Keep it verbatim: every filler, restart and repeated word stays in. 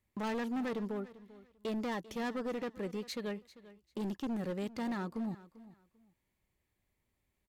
വളർന്നു വരുമ്പോൾ എന്റെ അധ്യാപകരുടെ പ്രതീക്ഷകൾ എനിക്ക് നിറവേറ്റാനാകുമോ?